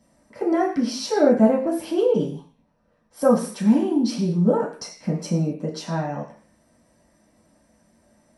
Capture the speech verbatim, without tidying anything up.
could not be sure that it was he. So strange he looked, continued the child.